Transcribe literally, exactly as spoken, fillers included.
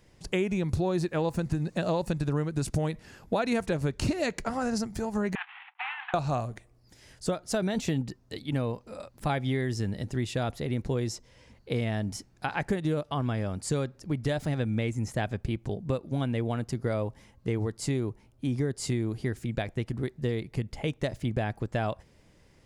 eighty employees at Elephant in, Elephant in the Room at this point. Why do you have to have a kick? Oh, that doesn't feel very good. A hug. So, so I mentioned, you know, uh, five years and, and three shops, eighty employees, and I, I couldn't do it on my own. So it, we definitely have an amazing staff of people. But one, they wanted to grow. They were two, eager to hear feedback. They could re- they could take that feedback without